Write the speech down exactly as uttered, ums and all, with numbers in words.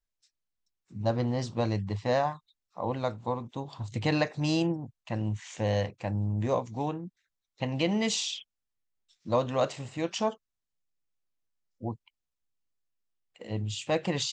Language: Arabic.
ده بالنسبة للدفاع. أقول لك برضو هفتكر لك مين كان في كان بيقف جون. كان جنش اللي هو دلوقتي في فيوتشر. ومش فاكر